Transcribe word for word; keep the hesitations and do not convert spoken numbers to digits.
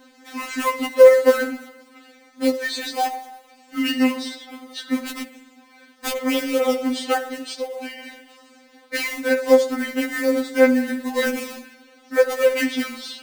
Being that fostering every understanding and cohesion, rather than nations.